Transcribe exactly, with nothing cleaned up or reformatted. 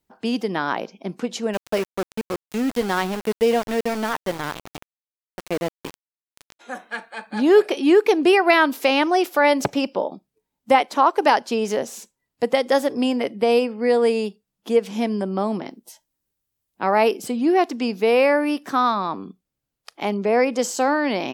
be denied and put you in a place where people do deny him because they don't know they're not denying him. Okay, that's you, you can be around family, friends, people that talk about Jesus, but that doesn't mean that they really give him the moment. All right? So you have to be very calm and very discerning